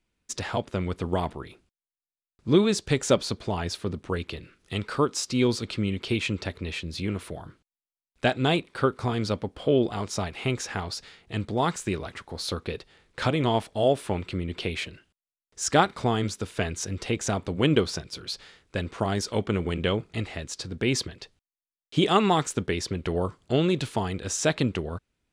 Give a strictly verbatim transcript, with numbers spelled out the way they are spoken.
to help them with the robbery. Lewis picks up supplies for the break-in, and Kurt steals a communication technician's uniform. That night, Kurt climbs up a pole outside Hank's house and blocks the electrical circuit, cutting off all phone communication. Scott climbs the fence and takes out the window sensors, then pries open a window and heads to the basement. He unlocks the basement door, only to find a second door